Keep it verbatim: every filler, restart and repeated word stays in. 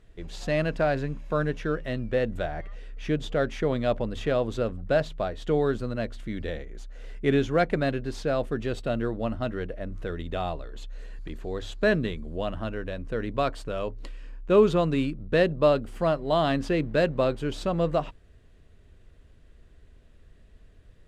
Sanitizing furniture and bed vac should start showing up on the shelves of Best Buy stores in the next few days. It is recommended to sell for just under one hundred thirty dollars. Before spending one hundred thirty bucks, though, those on the bed bug front line say bed bugs are some of the